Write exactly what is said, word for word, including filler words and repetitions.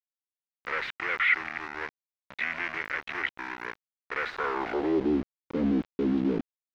распявшим его, делили одежду его, бросая в воду.